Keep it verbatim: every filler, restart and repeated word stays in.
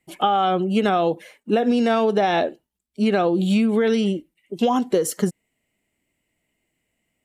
Um, you know, let me know that, you know, you really want this, because